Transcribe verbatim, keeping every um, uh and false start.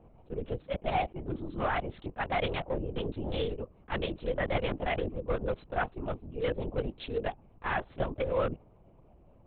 Jurídicos C P F dos usuários que pagarem a corrida em dinheiro. A medida deve entrar em vigor nos próximos dias em Curitiba. A ação tem